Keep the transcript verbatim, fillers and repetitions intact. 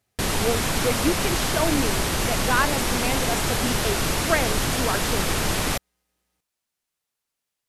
where, where you can show me that God has commanded us to be a friend to our children.